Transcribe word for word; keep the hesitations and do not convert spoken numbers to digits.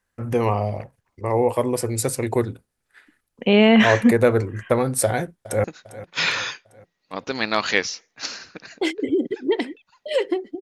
لحد ما ما هو خلص المسلسل كله. ايه. اقعد كده بالثمان ساعات. معطي منه خيس.